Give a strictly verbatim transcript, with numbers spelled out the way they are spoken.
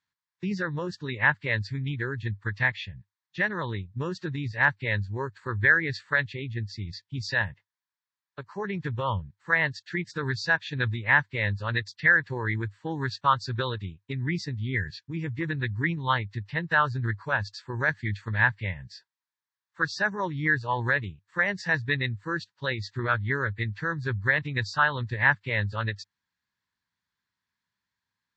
These are mostly Afghans who need urgent protection. Generally, most of these Afghans worked for various French agencies, he said. According to Bone, France treats the reception of the Afghans on its territory with full responsibility. In recent years, we have given the green light to ten thousand requests for refuge from Afghans. For several years already, France has been in first place throughout Europe in terms of granting asylum to Afghans on its